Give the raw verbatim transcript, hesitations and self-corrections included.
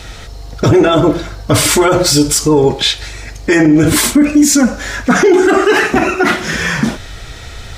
I know, I froze a torch in the freezer.